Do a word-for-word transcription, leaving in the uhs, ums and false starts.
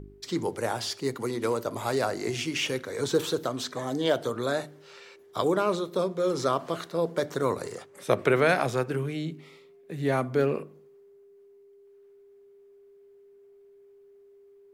obrázky, jak oni jdou a tam hajá Ježíšek a Josef se tam sklání a tohle. A u nás do toho byl zápach toho petroleje. Za prvé a za druhý já byl